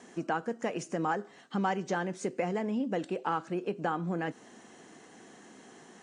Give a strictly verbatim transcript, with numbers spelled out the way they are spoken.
की ताकत का इस्तेमाल हमारी जानिब से पहला नहीं बल्कि आखिरी इकदाम होना